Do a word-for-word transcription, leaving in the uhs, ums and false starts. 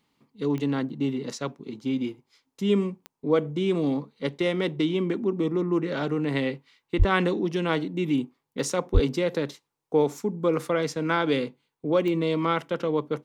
e ujunaje ɗiɗi e sappo e jeeɗiɗi. Tim waddimo e temedde yimɓe ɓurɓe lollude e aduna he hitande ujunaje ɗiɗi e sappo e jeetati ko football Faransa naɓe waɗi Neymar tatowo